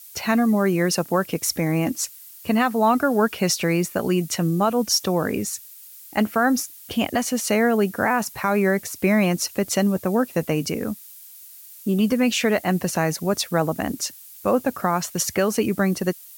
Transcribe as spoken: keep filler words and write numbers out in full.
ten or more years of work experience can have longer work histories that lead to muddled stories, and firms can't necessarily grasp how your experience fits in with the work that they do. You need to make sure to emphasize what's relevant, both across the skills that you bring to the